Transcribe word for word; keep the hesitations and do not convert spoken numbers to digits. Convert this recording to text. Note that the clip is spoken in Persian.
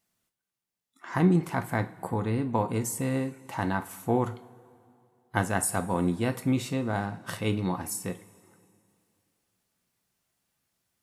همین تفکره باعث تنفر از عصبانیت میشه و خیلی مؤثر.